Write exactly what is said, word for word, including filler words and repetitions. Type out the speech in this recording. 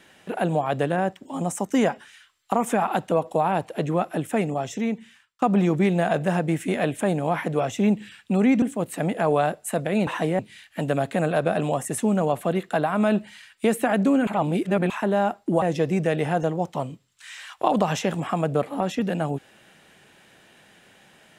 المعادلات ونستطيع رفع التوقعات أجواء ألفين وعشرين قبل يوبيلنا الذهبي في ألفين وواحد وعشرين. نريد ألف وتسعمائة وسبعين حياة عندما كان الآباء المؤسسون وفريق العمل يستعدون بالحالة جديدة لهذا الوطن. وأوضح الشيخ محمد بن راشد أنه